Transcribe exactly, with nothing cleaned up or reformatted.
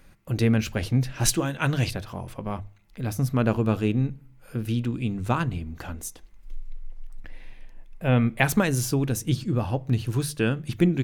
Und dementsprechend hast du ein Anrecht darauf. Aber lass uns mal darüber reden, wie du ihn wahrnehmen kannst. Ähm, erstmal ist es so, dass ich überhaupt nicht wusste, ich bin